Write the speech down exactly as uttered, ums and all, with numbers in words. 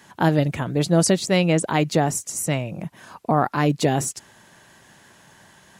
of income. There's no such thing as I just sing or I just